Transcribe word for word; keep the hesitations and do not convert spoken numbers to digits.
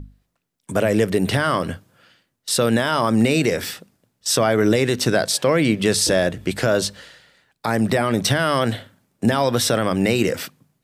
but I lived in town. So now I'm native. So I related to that story you just said because I'm down in town. Now all of a sudden I'm native.